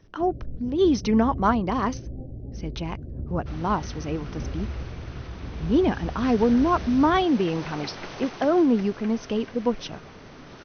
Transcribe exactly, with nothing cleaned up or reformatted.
"Oh, please do not mind us," said Jack, who at last was able to speak. "Nina and I will not mind being punished if only you can escape the butcher."